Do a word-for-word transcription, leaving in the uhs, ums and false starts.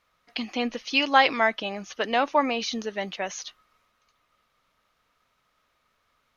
It contains a few light markings but no formations of interest.